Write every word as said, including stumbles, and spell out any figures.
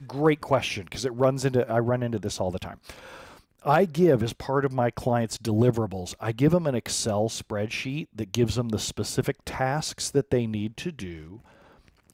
great question, because it runs into, I run into this all the time. I give, as part of my clients' deliverables, I give them an Excel spreadsheet that gives them the specific tasks that they need to do